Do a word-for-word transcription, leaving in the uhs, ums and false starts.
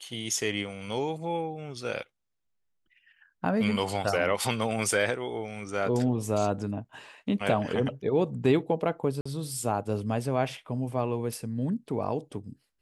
Que seria um novo ou um zero? Um Amigo, novo um zero, então, ou um um zero ou um usado? um usado, né? É. Então, eu, eu odeio comprar coisas usadas, mas eu acho que como o valor vai ser muito alto,